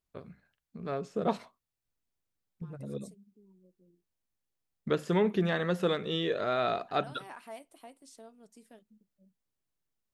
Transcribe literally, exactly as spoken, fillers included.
لا الصراحة. ما لا لا. اعتقدش ان في حاجة تاني. بس ممكن يعني مثلا ايه، آه، ابدا. اه حياة حياة الشباب لطيفة جدا.